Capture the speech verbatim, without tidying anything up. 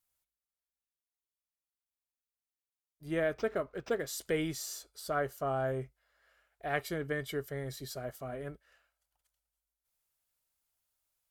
Yeah, it's like a it's like a space sci-fi action adventure fantasy sci-fi, and